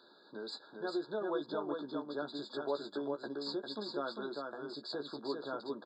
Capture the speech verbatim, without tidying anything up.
There's, now, there's no way John we can do justice to what has been an exceptionally diverse and successful broadcasting